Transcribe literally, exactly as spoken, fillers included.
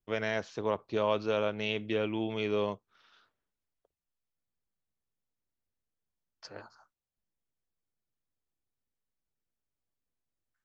Venezia con la pioggia, la nebbia, l'umido. Cioè,